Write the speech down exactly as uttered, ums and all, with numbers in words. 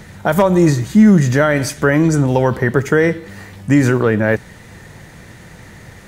I found these huge giant springs in the lower paper tray. These are really nice.